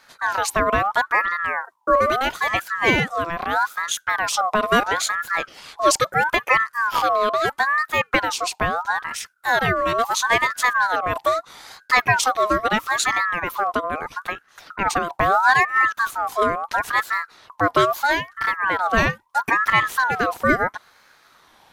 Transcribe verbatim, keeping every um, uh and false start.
Restaurante Berliner. Una energética de razas para sin perder la esencia. Y es que cuenta con ingeniería técnica para sus productos. Era una necesidad del chef Miguel Martí, que ha conseguido gracias a la innovación tecnológica. Vamos a ver, paladar multifunción que ofrece potencia, regularidad y control fino del fuego.